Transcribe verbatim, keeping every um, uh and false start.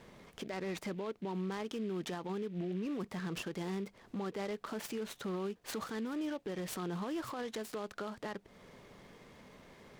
که در ارتباط با مرگ نوجوان بومی متهم شدند، مادر کاسیوس تروی سخنانی را به رسانه‌های خارج از دادگاه در